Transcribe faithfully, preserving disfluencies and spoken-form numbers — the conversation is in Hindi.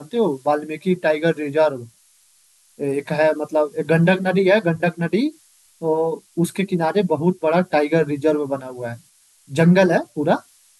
जानते हो वाल्मीकि टाइगर रिजर्व एक है, मतलब एक गंडक नदी है, गंडक नदी, तो उसके किनारे बहुत बड़ा टाइगर रिजर्व बना हुआ है, जंगल है पूरा।